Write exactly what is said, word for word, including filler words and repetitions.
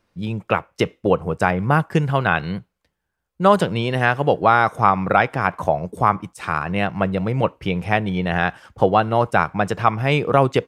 ยิ่งกลับเจ็บปวดหัวใจมากขึ้นเท่านั้นนอกจากนี้นะฮะเขาบอกว่าความร้ายกาจของความอิจฉาเนี่ยมันยังไม่หมดเพียงแค่นี้นะฮะเพราะว่านอกจากมันจะทำให้เราเจ็บ